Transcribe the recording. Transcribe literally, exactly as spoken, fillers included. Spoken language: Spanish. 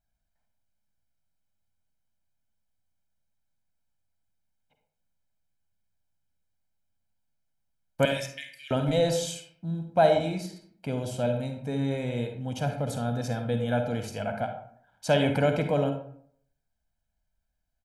Pues Colombia es un país que usualmente muchas personas desean venir a turistear acá. O sea, yo creo que Colombia...